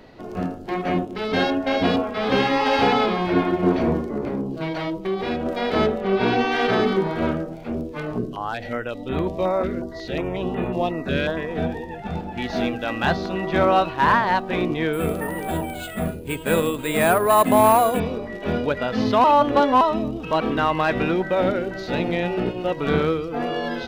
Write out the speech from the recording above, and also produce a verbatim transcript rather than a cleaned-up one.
I heard a bluebird singing one day. He seemed a messenger of happy news. He filled the air above with a song, but now my bluebird's singing the blues.